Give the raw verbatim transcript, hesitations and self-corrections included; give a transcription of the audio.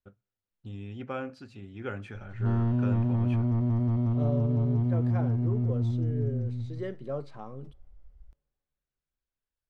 你一般自己一个人去还是跟朋友去？嗯，要看，如果是时间比较长，